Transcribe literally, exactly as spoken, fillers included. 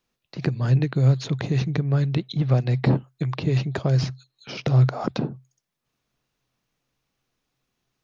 Die Gemeinde gehört zur Kirchengemeinde Ivanek im Kirchenkreis Stargard.